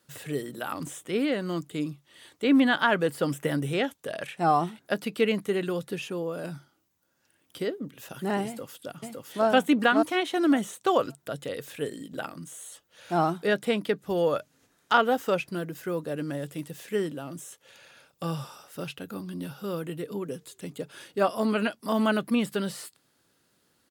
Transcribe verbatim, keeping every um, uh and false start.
frilans. Det är någonting, det är mina arbetsomständigheter. Ja. Jag tycker inte det låter så uh, kul faktiskt. Nej. ofta. Nej. ofta. Fast ibland var... kan jag känna mig stolt att jag är frilans. Ja. Och jag tänker på, allra först när du frågade mig, jag tänkte frilans. Oh, första gången jag hörde det ordet tänkte jag, ja, om man, om man åtminstone